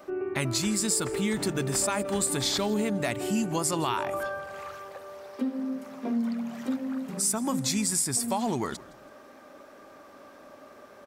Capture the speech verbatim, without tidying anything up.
And Jesus appeared to the disciples to show him that he was alive. Some of Jesus' followers